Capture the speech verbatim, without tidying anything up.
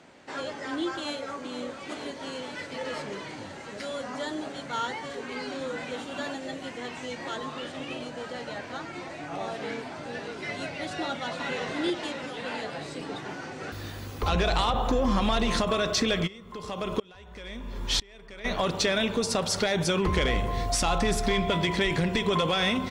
इन्हीं के पुत्र के श्री कृष्ण जो जन्म के बाद इनको यशोदा नंदन के घर से पालन पोषण के लिए भेजा गया था और ये कृष्ण और वासुदेव इन्हीं के पुत्र हैं श्री कृष्ण। अगर आपको हमारी खबर अच्छी लगी तो खबर को लाइक करें, शेयर करें और चैनल को सब्सक्राइब जरूर करें। साथ ही स्क्रीन पर दिख रही घंटी को दबाएं